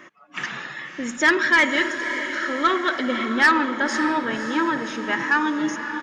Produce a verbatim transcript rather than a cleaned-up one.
D tamxaleft texleḍ lehna n tasmuḍi-nni d ccbaḥa n yisem.